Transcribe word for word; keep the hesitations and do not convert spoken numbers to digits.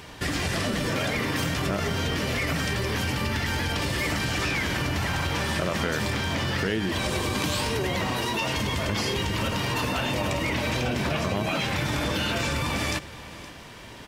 Not up there. Crazy. Uh-huh.